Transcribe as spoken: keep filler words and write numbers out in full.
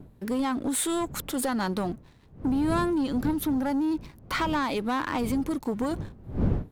गैयां उसु खुथु जाना दं। बियो आंनि ओंखाम संग्रानि थाला एबा आइजेंफोरखौबो